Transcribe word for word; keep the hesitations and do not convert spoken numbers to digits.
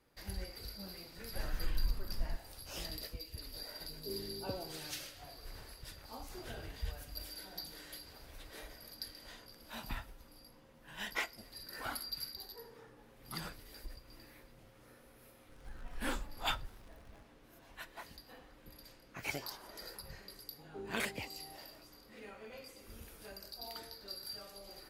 When they, when they do that, they put that medication. I won't remember. Also, that is what. I get it. I get it. You know, it makes it, those whole, those double